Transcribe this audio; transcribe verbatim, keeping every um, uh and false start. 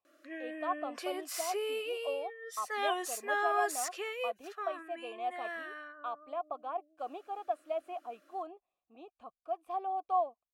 एका कंपनीच्या सीईओ आपल्या कर्मचाऱ्यांना अधिक पैसे देण्यासाठी आपला पगार कमी करत असल्याचे ऐकून मी थक्कच झालो होतो.